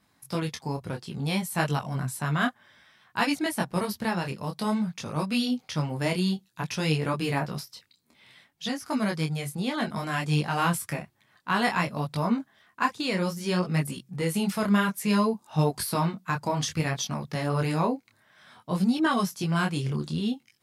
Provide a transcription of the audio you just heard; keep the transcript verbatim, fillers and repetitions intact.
stoličku oproti mne sadla ona sama, aby sme sa porozprávali o tom, čo robí, čomu verí a čo jej robí radosť. V ženskom rode dnes nie len o nádeji a láske, ale aj o tom, aký je rozdiel medzi dezinformáciou, hoaxom a konšpiračnou teóriou, o vnímavosti mladých ľudí,